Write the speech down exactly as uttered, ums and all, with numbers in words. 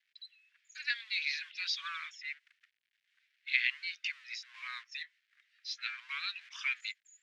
هذا من يجزم تاصغارتيم يهنيكم دي تمغارتيم سلام على المخامي.